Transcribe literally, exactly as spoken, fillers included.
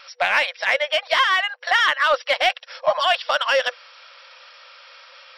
bereits einen genialen Plan ausgeheckt, um euch von eurem